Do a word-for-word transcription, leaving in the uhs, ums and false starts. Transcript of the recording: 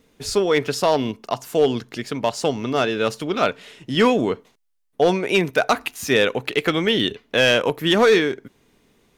så intressant att folk liksom bara somnar i deras stolar? Jo, om inte aktier och ekonomi. Eh, och vi har ju